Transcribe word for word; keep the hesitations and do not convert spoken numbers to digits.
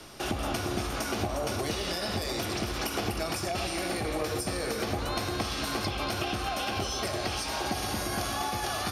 Oh, wait a minute, baby. Don't tell me you're here to work too.